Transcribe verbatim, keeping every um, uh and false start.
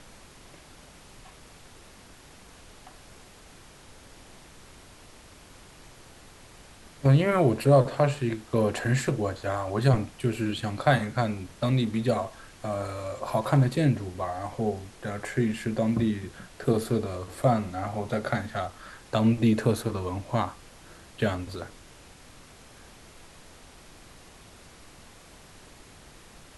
嗯，因为我知道它是一个城市国家，我想就是想看一看当地比较呃好看的建筑吧，然后呃吃一吃当地特色的饭，然后再看一下当地特色的文化，这样子。